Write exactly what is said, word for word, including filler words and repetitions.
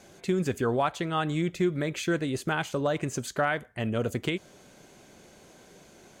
iTunes. If you're watching on YouTube, make sure that you smash the like and subscribe and notification.